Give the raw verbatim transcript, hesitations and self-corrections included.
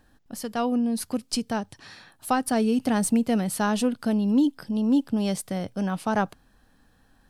O să dau un scurt citat. Fața ei transmite mesajul că nimic, nimic nu este în afara